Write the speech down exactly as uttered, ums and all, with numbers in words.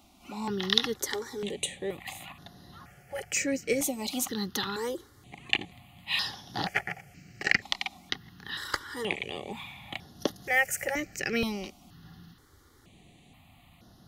Mom, you need to tell him the truth. What truth is it? That he's gonna die? I don't know. Max, can I, I mean...